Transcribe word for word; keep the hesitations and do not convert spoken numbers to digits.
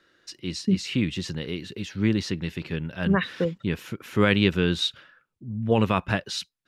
is is huge, isn't it? It's it's really significant, and Massive. you know, for, for any of us, one of our pets